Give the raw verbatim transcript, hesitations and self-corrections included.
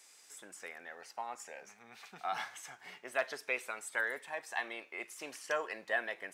consistency in their responses. Mm-hmm. uh, so is that just based on stereotypes? I mean, it seems so endemic in